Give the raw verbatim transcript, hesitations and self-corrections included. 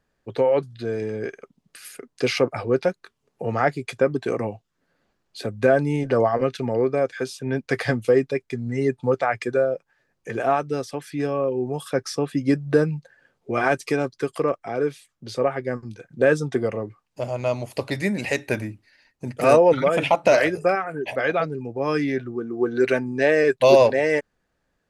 وتقعد آه، ف- تشرب قهوتك ومعاك الكتاب بتقراه. صدقني لو عملت الموضوع ده هتحس ان انت كان فايتك كمية متعة كده. القعدة صافية ومخك صافي جدا، وقاعد كده بتقرأ، عارف، بصراحة جامدة، لازم تجربها. احنا مفتقدين الحتة دي. انت اه عارف والله، حتى. بعيد بقى عن بعيد عن الموبايل وال... والرنات اه. والناس.